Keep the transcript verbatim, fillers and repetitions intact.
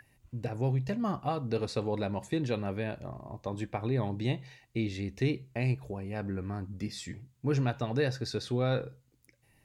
d'avoir eu tellement hâte de recevoir de la morphine, j'en avais entendu parler en bien, et j'ai été incroyablement déçu. Moi, je m'attendais à ce que ce soit